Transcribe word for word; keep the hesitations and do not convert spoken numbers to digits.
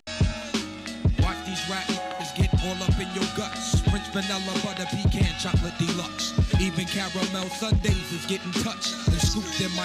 Watch these rat niggas get all up in your guts. French vanilla butter pecan chocolate deluxe. Even caramel sundaes is getting touched and scooped in my